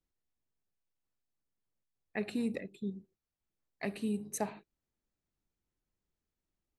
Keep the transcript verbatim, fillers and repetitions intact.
اكيد اكيد. اكيد صح.